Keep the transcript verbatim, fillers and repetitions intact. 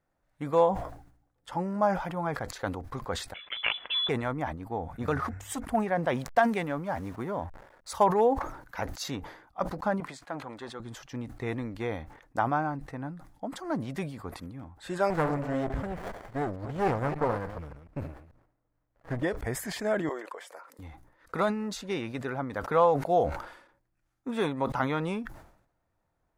이거 정말 활용할 가치가 높을 것이다. 개념이 아니고 이걸 흡수통일한다 이딴 개념이 아니고요. 서로 같이 아, 북한이 비슷한 경제적인 수준이 되는 게 남한한테는 엄청난 이득이거든요. 시장 자본주의 편입도 우리의 영향권 안에 가면 음. 그게 베스트 시나리오일 것이다. 예. 그런 식의 얘기들을 합니다. 그러고 이제 뭐 당연히